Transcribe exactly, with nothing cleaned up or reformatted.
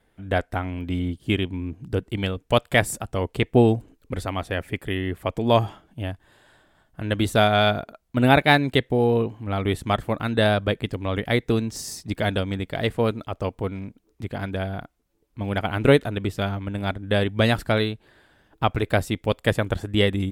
datang di kirim dot email podcast atau kepo bersama saya Fikri Fatullah ya. Anda bisa mendengarkan Kepo melalui smartphone Anda, baik itu melalui iTunes jika Anda memiliki iPhone, ataupun jika Anda menggunakan Android, Anda bisa mendengar dari banyak sekali aplikasi podcast yang tersedia di